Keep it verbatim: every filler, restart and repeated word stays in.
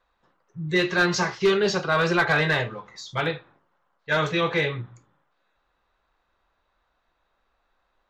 de transacciones a través de la cadena de bloques, ¿vale? Ya os digo que